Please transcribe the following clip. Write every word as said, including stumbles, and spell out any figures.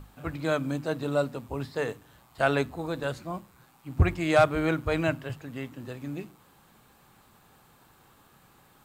ఇప్పటికే మిగతా జిల్లాలతో పోలిస్తే చాలా ఎక్కువగా చేస్తున్నాం. ఇప్పటికీ యాభై వేల పైన టెస్టులు చేయటం జరిగింది.